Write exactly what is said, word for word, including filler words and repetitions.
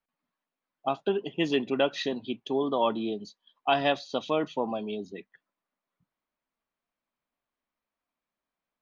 After his introduction, he told the audience, I have suffered for my music.